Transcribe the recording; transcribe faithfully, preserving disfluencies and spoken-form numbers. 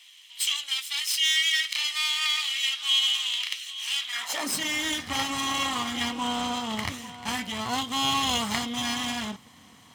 نفسی برای ما اگه آقا همه